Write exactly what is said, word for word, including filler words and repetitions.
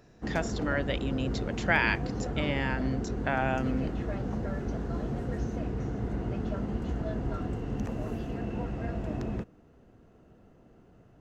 customer that you need to attract. And um,